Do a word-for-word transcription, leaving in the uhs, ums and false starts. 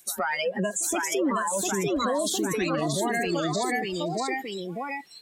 Friday, about sixty miles from the coast, training border, training border, training border, training border.